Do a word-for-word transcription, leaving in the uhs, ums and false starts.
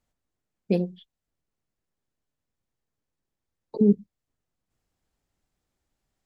Sì. Mm.